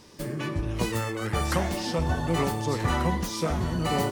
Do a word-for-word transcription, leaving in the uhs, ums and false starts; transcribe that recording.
Well, here comes Santa Rosa, here comes Santa Rosa.